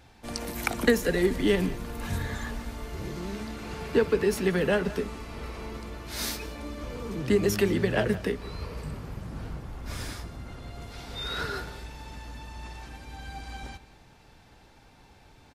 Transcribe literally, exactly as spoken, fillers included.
Estaré bien. Ya puedes liberarte. Tienes que liberarte.